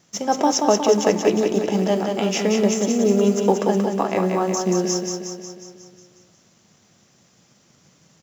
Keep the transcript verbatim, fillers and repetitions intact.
Singapore's fortunes are greatly dependent on ensuring the sea remains open for everyone's use.